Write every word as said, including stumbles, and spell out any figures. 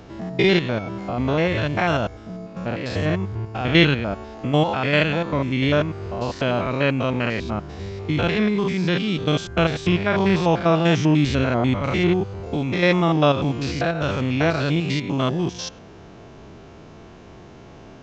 Virga, amena, esem, a virga, no a verga, com diríem el Ferran del Maresme. I hem vingut fins aquí, doncs, per explicar com és l'alcalde Juli General. I per fer-ho, comptem amb la complicitat de familiars, amics i coneguts.